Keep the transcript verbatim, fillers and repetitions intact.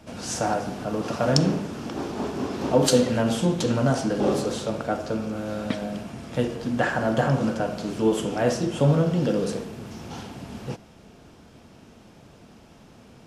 ሳዝ አሎ ተኸረኒ أو سيدنا نسوق المناس اللي وصلنا كاتم هي دحنا دحنا كنا تات زوسو معيسي بسومنا بدين قالوا سي